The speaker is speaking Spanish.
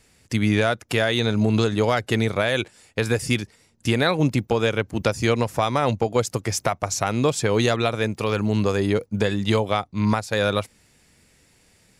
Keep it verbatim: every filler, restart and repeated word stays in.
actividad que hay en el mundo del yoga aquí en Israel. Es decir, ¿tiene algún tipo de reputación o fama un poco esto que está pasando? ¿Se oye hablar dentro del mundo de, del yoga más allá de las